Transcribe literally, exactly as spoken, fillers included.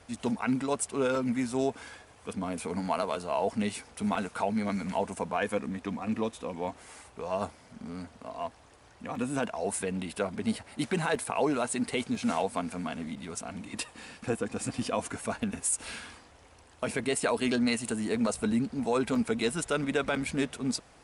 die dumm anglotzt oder irgendwie so. Das mache ich jetzt normalerweise auch nicht, zumal kaum jemand mit dem Auto vorbeifährt und mich dumm anglotzt, aber ja, ja, ja, das ist halt aufwendig. Da bin ich, ich bin halt faul, was den technischen Aufwand für meine Videos angeht, falls euch das nicht aufgefallen ist. Aber ich vergesse ja auch regelmäßig, dass ich irgendwas verlinken wollte und vergesse es dann wieder beim Schnitt und so.